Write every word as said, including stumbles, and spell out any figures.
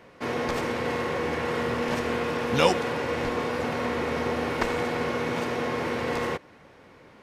Nope.